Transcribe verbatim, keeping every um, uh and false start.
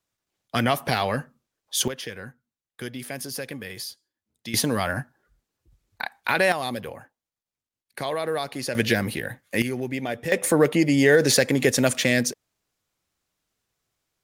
enough power, switch hitter, good defense at second base, decent runner. Adael Amador. Colorado Rockies have a gem here. He will be my pick for Rookie of the Year the second he gets enough chance.